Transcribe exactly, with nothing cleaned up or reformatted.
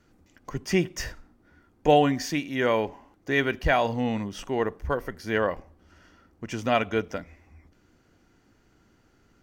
critiqued Boeing C E O David Calhoun, who scored a perfect zero, which is not a good thing.